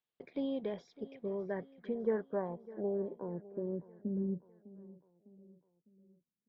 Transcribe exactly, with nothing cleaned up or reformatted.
It's absolutely despicable that gingerbread made of goat's meat.